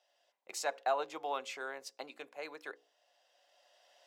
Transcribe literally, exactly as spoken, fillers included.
Accept eligible insurance, and you can pay with your